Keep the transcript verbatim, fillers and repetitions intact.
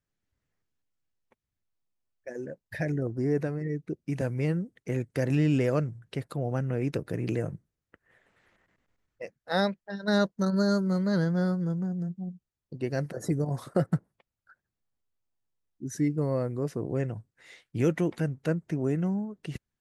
Carlos, Carlos Vive también estu- y también el Caril León, que es como más nuevito, Caril León. Eh, ah, na, na, na, na, na, na, na, na, na, na, na. Que canta así como, sí, como gangoso, bueno. Y otro cantante bueno que